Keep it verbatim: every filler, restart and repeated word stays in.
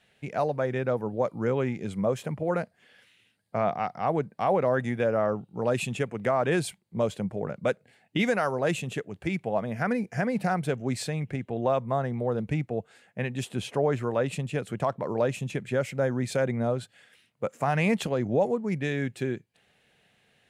elevated over what really is most important. Uh, I, I would I would argue that our relationship with God is most important, but even our relationship with people. I mean, how many how many times have we seen people love money more than people, and it just destroys relationships? We talked about relationships yesterday, resetting those. But financially, what would we do to